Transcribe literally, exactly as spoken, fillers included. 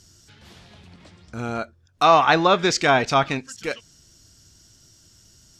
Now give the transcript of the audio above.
Uh, oh, I love this guy talking.